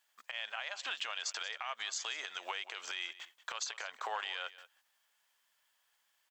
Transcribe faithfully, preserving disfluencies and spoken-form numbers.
And I asked him to join us today, obviously, in the wake of the Costa Concordia